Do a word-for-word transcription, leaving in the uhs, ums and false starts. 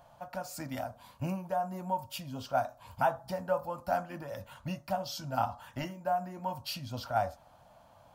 In the name of Jesus Christ. Agenda of untimely death, we cancel now. In the name of Jesus Christ.